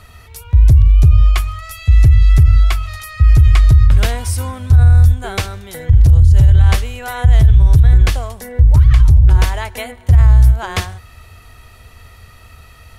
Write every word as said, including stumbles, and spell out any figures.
No es un mandamiento ser la diva del momento. ¿Para qué traba?